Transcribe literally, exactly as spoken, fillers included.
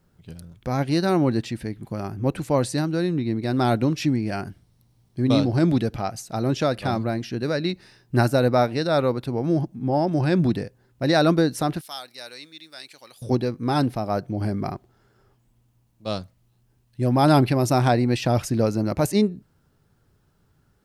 بقیه در مورد چی فکر میکنن؟ ما تو فارسی هم داریم دیگه، میگن مردم چی میگن. ببینید مهم بوده، پس الان شاید کم رنگ شده ولی نظر بقیه در رابطه با ما مهم بوده، ولی الان به سمت فردگرایی میریم و اینکه حالا خود من فقط مهمم. بله. یا منم که مثلا حریم شخصی لازم دارم. پس این